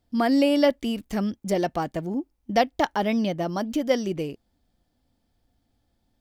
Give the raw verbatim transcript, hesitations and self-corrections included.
ಮಲ್ಲೇಲ ತೀರ್ಥಂ ಜಲಪಾತವು ದಟ್ಟ ಅರಣ್ಯದ ಮಧ್ಯದಲ್ಲಿದೆ.